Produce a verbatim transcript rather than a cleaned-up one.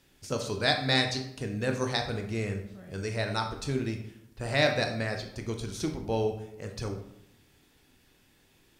stuff. So that magic can never happen again. Right. And they had an opportunity to have that magic, to go to the Super Bowl and to